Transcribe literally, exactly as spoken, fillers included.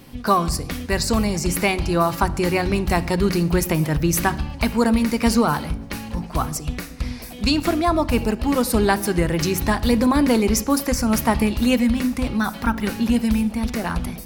Cose, persone esistenti o fatti realmente accaduti in questa intervista è puramente casuale, o quasi. Vi informiamo che per puro sollazzo del regista le domande e le risposte sono state lievemente, ma proprio lievemente alterate.